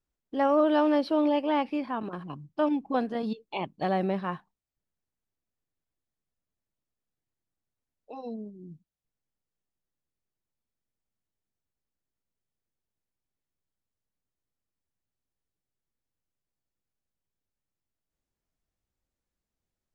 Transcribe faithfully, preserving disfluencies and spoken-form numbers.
แล้วแล้วในช่วงแรกๆที่ทำอะค่ะต้องควรจะยิงแอดอะไรไหมคะอืม